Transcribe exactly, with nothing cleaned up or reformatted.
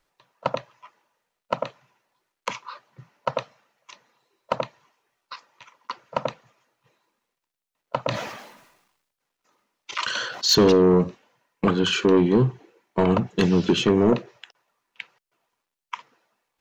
So I'll just show you on invocation mode.